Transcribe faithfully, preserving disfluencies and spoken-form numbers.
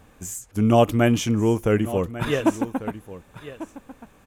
Do not mention Rule thirty-four. Not mention yes. Rule thirty-four. Yes.